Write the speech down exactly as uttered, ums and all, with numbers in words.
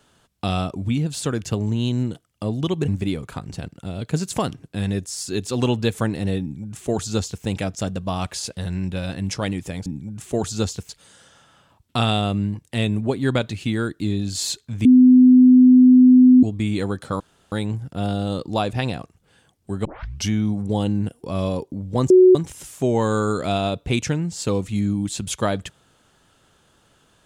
uh, we have started to lean a little bit in video content because uh, it's fun and it's it's a little different and it forces us to think outside the box and uh, and try new things. It forces us to. Um, and what you're about to hear is the will be a recurring uh, live hangout. We're going to do one uh, once a month for uh, patrons. So if you subscribe to